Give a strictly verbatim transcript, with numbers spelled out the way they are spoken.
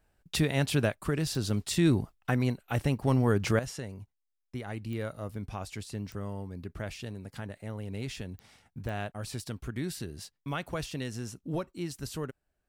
to answer that criticism too, I mean, I think when we're addressing the idea of imposter syndrome and depression and the kind of alienation that our system produces, my question is, is what is the sort of